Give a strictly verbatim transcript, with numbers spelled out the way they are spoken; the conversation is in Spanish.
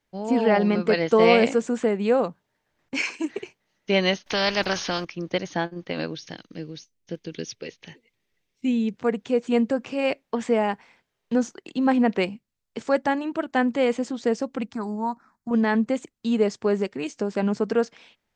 si Oh, me realmente todo eso parece, sucedió. tienes toda la razón, qué interesante, me gusta, me gusta tu respuesta. Sí, porque siento que, o sea, nos, imagínate, fue tan importante ese suceso porque hubo un antes y después de Cristo. O sea, nosotros